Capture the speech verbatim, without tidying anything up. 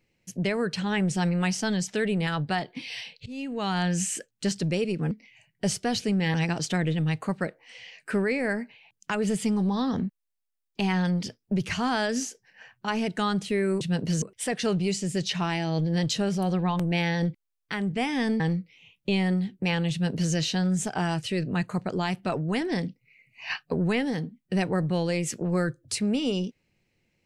There were times, I mean, my son is thirty now, but he was just a baby when, especially, man, I got started in my corporate career. I was a single mom. And because I had gone through sexual abuse as a child and then chose all the wrong men, and then in management positions uh, through my corporate life, but women, women that were bullies were, to me,